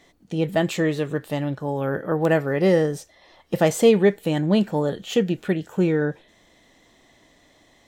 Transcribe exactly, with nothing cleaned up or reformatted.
The Adventures of Rip Van Winkle or, or whatever it is, if I say Rip Van Winkle, it should be pretty clear